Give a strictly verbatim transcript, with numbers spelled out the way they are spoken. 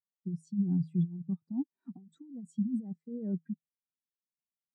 aussi un sujet important. En tout, la Ciivise a fait euh, plus